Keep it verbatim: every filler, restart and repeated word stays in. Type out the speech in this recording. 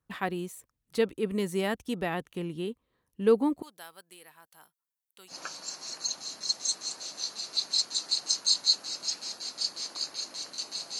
حریص جب ابن زیاد کی بیعت کے لیے لوگوں کو دعوت دے رہا تھا تو